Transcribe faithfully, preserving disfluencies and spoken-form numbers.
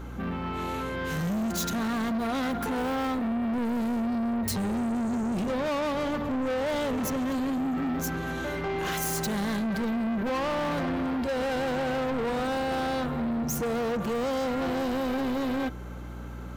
Each time I come into your presence, I stand in wonder once again.